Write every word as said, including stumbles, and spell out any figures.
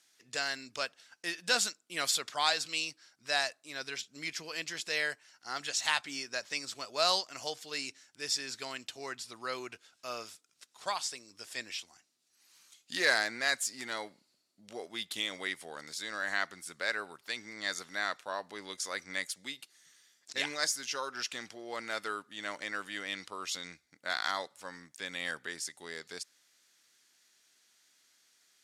done, but it doesn't, you know, surprise me that, you know, there's mutual interest there. I'm just happy that things went well, and hopefully this is going towards the road of crossing the finish line. Yeah, and that's, you know, what we can't wait for, and the sooner it happens, the better. We're thinking as of now, it probably looks like next week, yeah. unless the Chargers can pull another, you know, interview in person uh, out from thin air, basically, at this